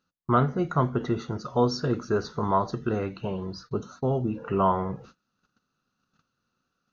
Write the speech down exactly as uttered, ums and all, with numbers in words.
Monthly competitions also exist for multiplayer games, with four-week long